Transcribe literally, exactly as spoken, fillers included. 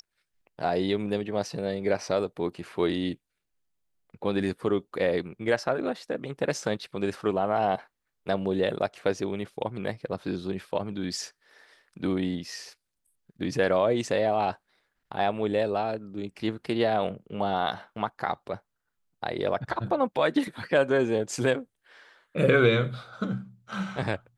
Aí eu me lembro de uma cena engraçada, pô, que foi quando eles foram. É, engraçado, eu acho até bem interessante, quando eles foram lá na, na mulher lá que fazia o uniforme, né? Que ela fez os uniformes dos, dos, dos heróis. Aí ela. Aí a mulher lá do Incrível queria um- uma, uma capa. Aí ela, capa não pode, por causa do exemplo, você lembra? É, eu lembro.